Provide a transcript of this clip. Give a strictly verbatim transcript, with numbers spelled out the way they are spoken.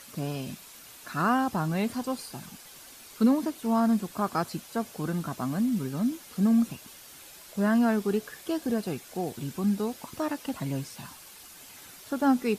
네, 가방을 사줬어요. 분홍색 좋아하는 조카가 직접 고른 가방은 물론 분홍색. 고양이 얼굴이 크게 그려져 있고 리본도 커다랗게 달려있어요. 초등학교